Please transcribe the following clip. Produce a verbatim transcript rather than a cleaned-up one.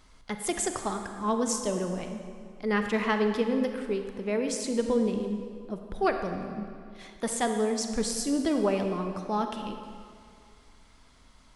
At six o'clock, all was stowed away, and after having given the creek the very suitable name of Port Balloon, the settlers pursued their way along Claw Cape.